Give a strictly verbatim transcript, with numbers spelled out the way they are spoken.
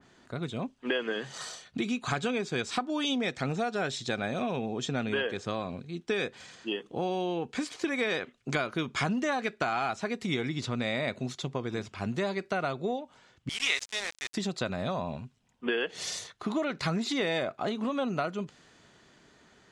그죠? 네네. 근데 이 과정에서요, 사보임의 당사자시잖아요, 오신환 네. 의원께서. 이때, 예. 어, 패스트트랙에, 그러니까 그 반대하겠다, 사개특위 열리기 전에 공수처법에 대해서 반대하겠다라고 미리 에스엔에스에 쓰셨잖아요. 네. 그거를 당시에, 아니, 그러면 날 좀